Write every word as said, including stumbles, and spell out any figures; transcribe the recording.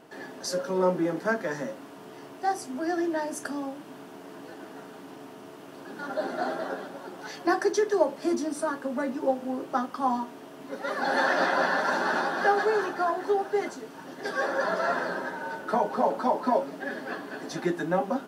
It's a Colombian peckerhead. That's really nice, Cole. Now, could you do a pigeon so I can run you over with my car? No, really, Cole, do a pigeon. Cole, Cole, Cole, Cole. Did you get the number?